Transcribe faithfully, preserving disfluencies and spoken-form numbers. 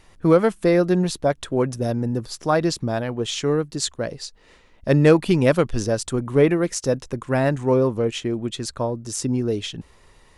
Whoever failed in respect towards them in the slightest manner was sure of disgrace, and no king ever possessed to a greater extent the grand royal virtue which is called dissimulation.